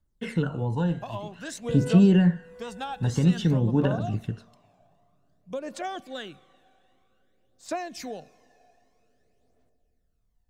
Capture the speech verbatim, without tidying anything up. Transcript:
تخلق وظائف كتيرة ما كانتش موجودة قبل كده. But it's earthly, sensual.